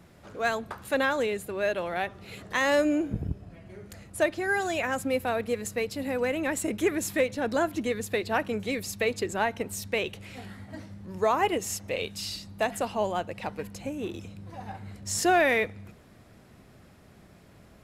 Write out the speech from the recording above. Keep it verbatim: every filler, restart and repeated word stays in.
Well, finale is the word, all right. Um, so Kiralee asked me if I would give a speech at her wedding. I said, give a speech. I'd love to give a speech. I can give speeches. I can speak. Write a speech. That's a whole other cup of tea. So